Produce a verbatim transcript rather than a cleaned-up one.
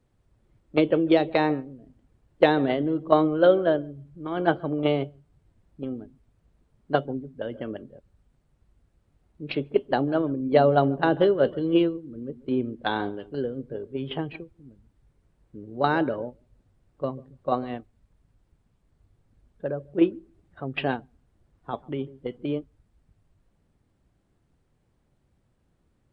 Ngay trong gia can, cha mẹ nuôi con lớn lên, nói nó không nghe, nhưng mà nó cũng giúp đỡ cho mình được. Sự kích động đó mà mình giàu lòng tha thứ và thương yêu, mình mới tìm tàng được cái lượng từ bi sáng suốt của mình. Mình quá độ con con em. Cái đó quý, không sao. Học đi để tiến.